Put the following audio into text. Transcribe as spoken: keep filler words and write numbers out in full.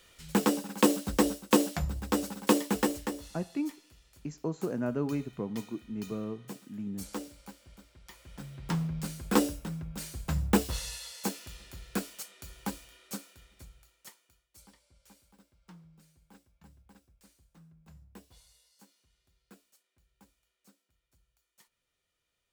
I think it's also another way to promote good neighborliness.